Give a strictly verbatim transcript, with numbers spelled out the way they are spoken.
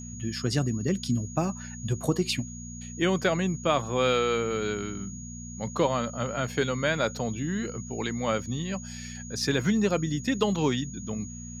de choisir des modèles qui n'ont pas de protection. Et on termine par euh, encore un, un phénomène attendu pour les mois à venir, c'est la vulnérabilité d'Android. Donc,